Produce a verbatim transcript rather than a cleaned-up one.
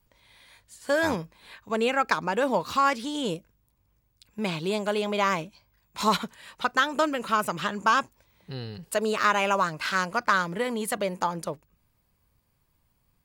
ซึ่งวันนี้เรากลับมาด้วยหัวข้อที่แหมเลี่ยงก็เลี่ยงไม่ได้พอพอตั้งต้นเป็นความสัมพันธ์ปั๊บจะมีอะไรระหว่างทางก็ตามเรื่องนี้จะเป็นตอนจบ